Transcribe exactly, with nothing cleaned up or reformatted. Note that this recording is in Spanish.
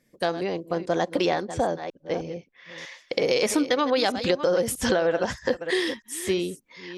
Cambio en cuanto a la crianza, eh, eh, es un tema muy amplio todo esto, la verdad. Sí,